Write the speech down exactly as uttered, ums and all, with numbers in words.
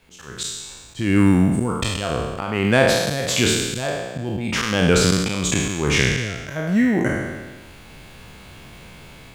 to work together. I mean, that's, that's just, that will be tremendous if it comes to fruition. Have you,